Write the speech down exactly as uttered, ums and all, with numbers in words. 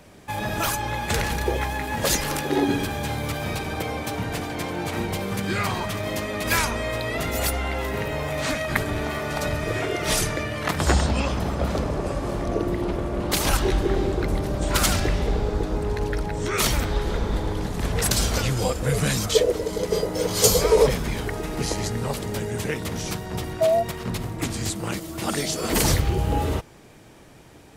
It is my punishment.